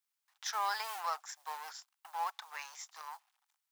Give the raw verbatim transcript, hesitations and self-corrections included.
Trolling works both, both ways though.